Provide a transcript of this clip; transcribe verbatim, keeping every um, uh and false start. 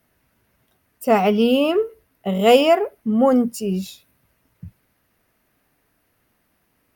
تعليم غير منتج.